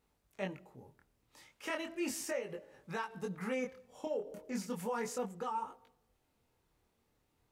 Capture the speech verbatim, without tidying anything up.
End quote. Can it be said that the great hope is the voice of God?